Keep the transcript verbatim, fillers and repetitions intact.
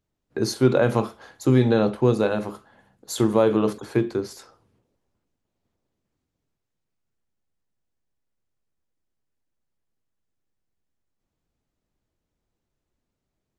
Es wird einfach, so wie in der Natur sein, einfach Survival of the Fittest.